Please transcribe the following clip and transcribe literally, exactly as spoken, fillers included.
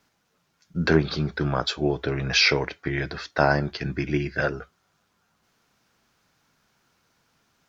Drinking too much water in a short period of time can be lethal.